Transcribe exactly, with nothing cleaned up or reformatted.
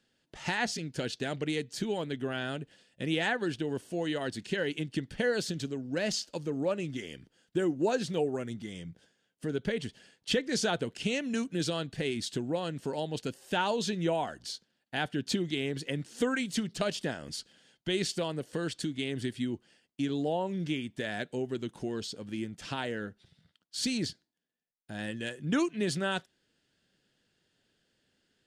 passing touchdown, but he had two on the ground, and he averaged over four yards a carry in comparison to the rest of the running game. There was no running game for the Patriots. Check this out, though. Cam Newton is on pace to run for almost one thousand yards after two games and thirty-two touchdowns based on the first two games if you elongate that over the course of the entire season. And uh, Newton is not